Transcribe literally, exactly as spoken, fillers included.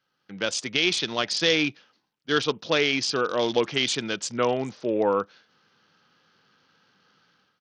investigation. Like, say there's a place or, or a location that's known for